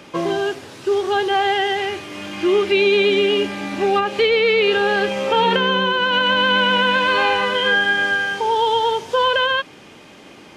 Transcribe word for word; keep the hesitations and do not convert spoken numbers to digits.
Tout relaie, tout vit, voici le soleil.